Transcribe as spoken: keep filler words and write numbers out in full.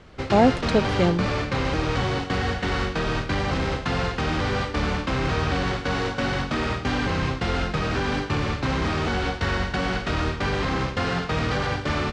Arth took him